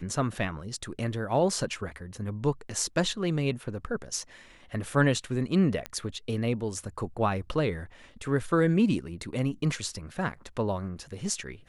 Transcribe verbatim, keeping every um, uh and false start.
in some families to enter all such records in a book especially made for the purpose, and furnished with an index which enables the Kokwai player to refer immediately to any interesting fact belonging to the history